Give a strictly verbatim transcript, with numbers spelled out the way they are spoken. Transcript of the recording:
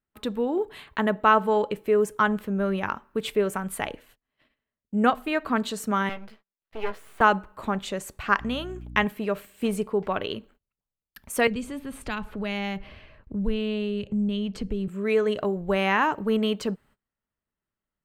comfortable, and above all, it feels unfamiliar, which feels unsafe. Not for your conscious mind, for your subconscious patterning, and for your physical body. So this is the stuff where we need to be really aware. We need to